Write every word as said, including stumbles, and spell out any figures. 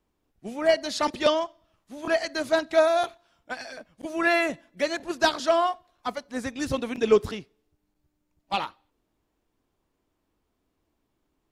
Vous voulez être des champions? Vous voulez être des vainqueurs? euh, Vous voulez gagner plus d'argent? En fait, les églises sont devenues des loteries. Voilà.